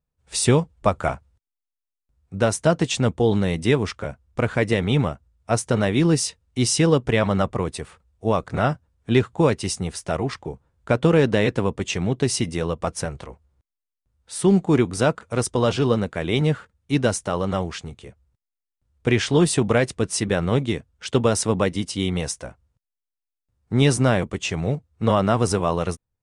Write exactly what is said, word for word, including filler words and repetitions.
Все, пока. Достаточно полная девушка, проходя мимо, остановилась и села прямо напротив, у окна, легко оттеснив старушку, которая до этого почему-то сидела по центру. Сумку-рюкзак расположила на коленях и достала наушники. Пришлось убрать под себя ноги, чтобы освободить ей место. Не знаю почему, но она вызывала раздражение.